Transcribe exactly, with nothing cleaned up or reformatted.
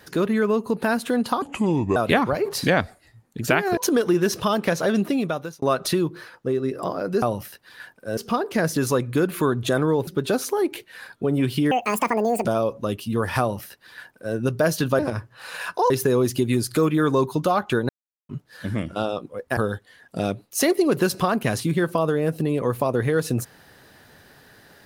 Go to your local pastor and talk to him about yeah. it, right? Yeah, exactly. Yeah, ultimately, this podcast, I've been thinking about this a lot too lately. Uh, this health. Uh, this podcast is like good for general, but just like when you hear uh, stuff on the news about like your health, uh, the best advice yeah. always they always give you is go to your local doctor. Mm-hmm. Uh, or, uh, same thing with this podcast. You hear Father Anthony or Father Harrison